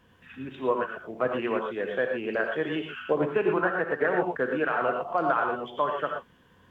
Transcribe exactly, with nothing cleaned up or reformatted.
السيسي ومن حكومته وسياساته الى اخره، وبالتالي هناك تجاوب كبير على الاقل على المستوى الشخصي